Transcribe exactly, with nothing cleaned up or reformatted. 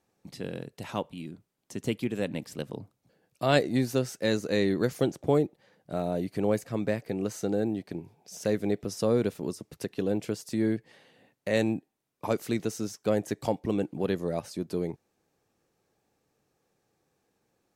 to to help you, to take you to that next level? I use this as a reference point. Uh, you can always come back and listen in. You can save an episode if it was a particular interest to you. And hopefully this is going to complement whatever else you're doing.